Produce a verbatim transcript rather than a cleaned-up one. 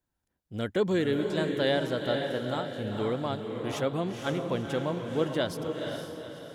नटभैरवींतल्यान तयार जातात तेन्ना हिंदोळमांत ऋषभम आनी पंचमम वर्ज्य आसतात.